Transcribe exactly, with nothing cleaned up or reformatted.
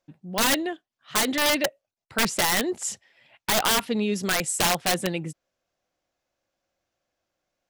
one hundred percent. I often use myself as an example.